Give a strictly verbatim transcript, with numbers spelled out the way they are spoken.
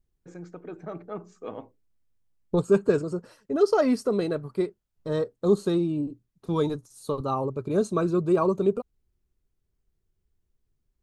que você está prestando atenção. Com certeza, com certeza. E não só isso também, né? Porque é, eu não sei, tu ainda só dá aula para criança, mas eu dei aula também para